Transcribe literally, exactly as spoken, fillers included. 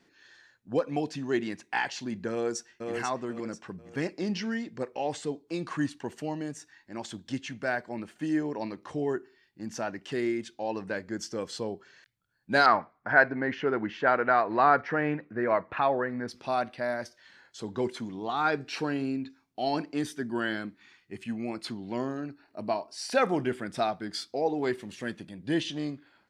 what Multi-Radiance actually does and how they're going to prevent injury, but also increase performance and also get you back on the field, on the court, inside the cage, all of that good stuff. So now I had to make sure that we shouted out Live Train. They are powering this podcast. So go to Live Trained on Instagram if you want to learn about several different topics, all the way from strength and conditioning,